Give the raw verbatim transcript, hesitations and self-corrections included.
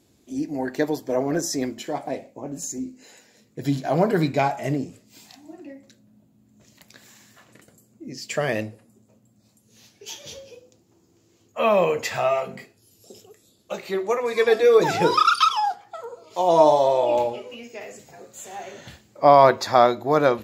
eat more kibbles, but I want to see him try. I want to see if he, I wonder if he got any. I wonder. He's trying. Oh, Tug. Look here, what are we going to do with you? Oh. Get these guys outside. Oh, Tug, what a